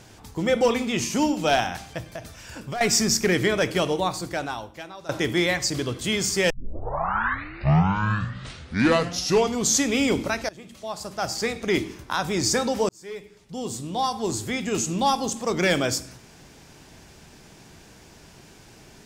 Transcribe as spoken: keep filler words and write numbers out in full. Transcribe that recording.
Comer bolinho de chuva. Vai se inscrevendo aqui, ó, no nosso canal, canal da T V S B Notícias. E adicione o sininho para que a gente possa estar sempre avisando você dos novos vídeos, novos programas.